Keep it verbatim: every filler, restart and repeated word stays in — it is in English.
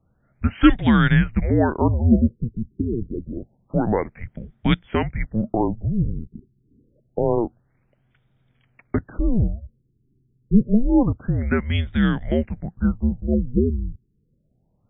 The simpler it is, the more unrealistic it feels like this for a lot of people. But some people are agreeing with it. Uh, a team, when you're on a team, that means there are multiple, there's no one